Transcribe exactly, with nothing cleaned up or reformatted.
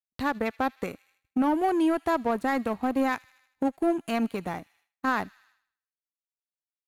ᱴᱚᱴᱷᱟ ᱵᱮᱯᱟᱨᱛᱮ ᱱᱚᱢᱚᱱᱤᱭᱚᱛᱟ ᱵᱚᱡᱟᱭ ᱫᱚᱦᱚᱭ ᱨᱮᱭᱟᱜ ᱦᱩᱠᱩᱢ ᱮᱢ ᱠᱮᱫᱟᱭ ᱟᱨ